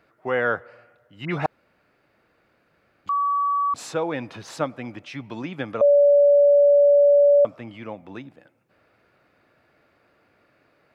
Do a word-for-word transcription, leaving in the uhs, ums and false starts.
where you have so into something that you believe in, but something you don't believe in.